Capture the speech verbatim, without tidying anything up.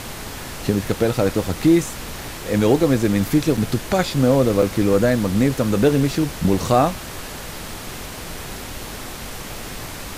שמתקפל לך לתוך הכיס. הם הראו גם איזה מין פיצ'ר מטופש מאוד, אבל כאילו עדיין מגניב. אתה מדבר עם מישהו מולך,